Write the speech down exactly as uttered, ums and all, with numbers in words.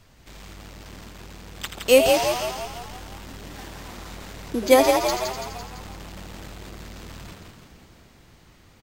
If just